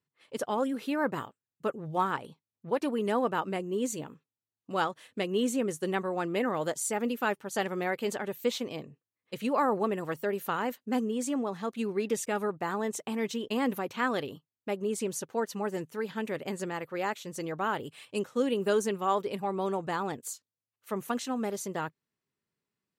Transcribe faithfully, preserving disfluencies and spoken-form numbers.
It's all you hear about. But why? What do we know about magnesium? Well, magnesium is the number one mineral that seventy-five percent of Americans are deficient in. If you are a woman over thirty-five, magnesium will help you rediscover balance, energy, and vitality. Magnesium supports more than three hundred enzymatic reactions in your body, including those involved in hormonal balance. From Functional Medicine Doc.